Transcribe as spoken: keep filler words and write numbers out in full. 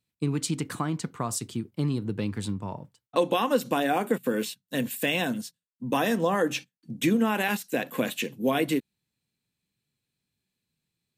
in which he declined to prosecute any of the bankers involved. Obama's biographers and fans, by and large, do not ask that question. Why did